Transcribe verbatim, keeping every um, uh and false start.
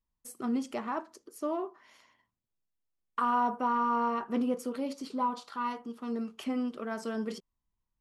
noch nicht gehabt, so. Aber wenn die jetzt so richtig laut streiten von einem Kind oder so, dann würde ich